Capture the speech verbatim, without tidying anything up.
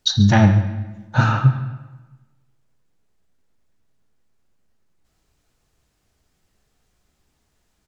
存在的。